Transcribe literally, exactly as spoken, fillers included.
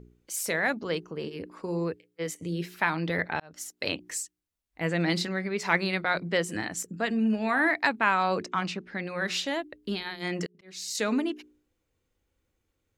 Sara Blakely, who is the founder of Spanx. As I mentioned, we're going to be talking about business, but more about entrepreneurship. And there's so many